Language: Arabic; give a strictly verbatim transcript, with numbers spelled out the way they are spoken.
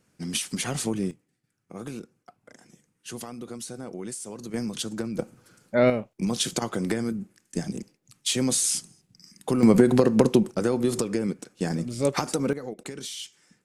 أنا مش مش عارف اقول ايه. الراجل يعني شوف عنده كام سنة ولسه برضه بيعمل ماتشات جامدة. اه. الماتش بتاعه كان جامد يعني. شيمس كل ما بيكبر برضه أداؤه بيفضل جامد يعني. بالظبط. حتى ما رجعوا بكرش